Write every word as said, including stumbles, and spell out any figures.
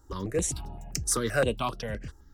longest. So I heard a doctor